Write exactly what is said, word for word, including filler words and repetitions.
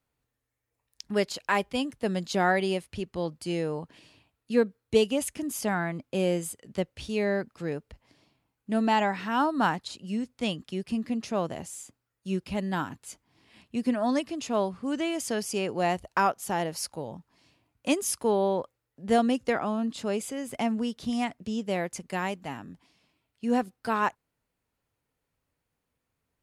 which I think the majority of people do, your biggest concern is the peer group. No matter how much you think you can control this, you cannot. You can only control who they associate with outside of school. In school, they'll make their own choices, and we can't be there to guide them. You have got